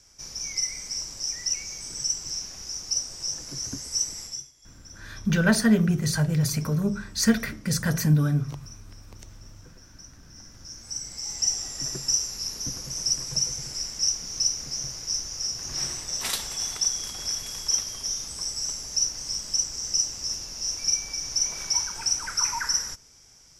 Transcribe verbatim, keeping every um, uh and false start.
Jolasaren bidez adieraziko du zerk kezkatzen duen.